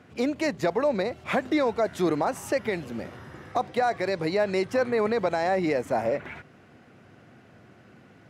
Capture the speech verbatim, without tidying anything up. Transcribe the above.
इनके जबड़ों में हड्डियों का चूरमा सेकंड्स में। अब क्या करें भैया, नेचर ने उन्हें बनाया ही ऐसा है।